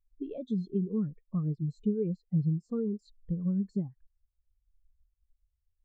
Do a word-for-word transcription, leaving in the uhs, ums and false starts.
The edges in art are as mysterious as in science they are exact.